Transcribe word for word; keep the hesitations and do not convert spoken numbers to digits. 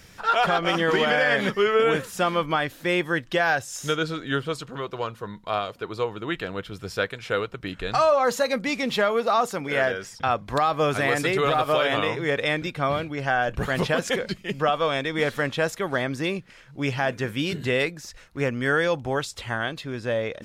coming your Leave way it in. Leave it with in. Some of my favorite guests. No, this was you're supposed to promote the one from uh, that was over the weekend, which was the second show at the Beacon. Oh, our second Beacon show was awesome. We there had uh, Bravo's I Andy, Bravo Andy. Home. We had Andy Cohen. We had Bravo Francesca, Andy. Bravo Andy. We had Francesca Ramsey. We had David Diggs. We had Muriel Borst Tarrant, who is a